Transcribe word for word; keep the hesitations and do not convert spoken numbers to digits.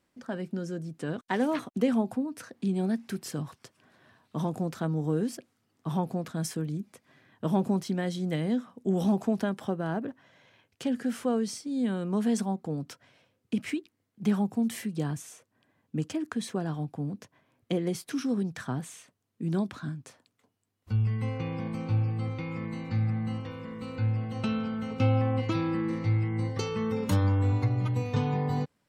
avec nos auditeurs. Alors, des rencontres, il y en a de toutes sortes. Rencontres amoureuses, rencontres insolites, rencontres imaginaires ou rencontres improbables, quelquefois aussi euh, mauvaises rencontres. Et puis, des rencontres fugaces. Mais quelle que soit la rencontre, elle laisse toujours une trace, une empreinte.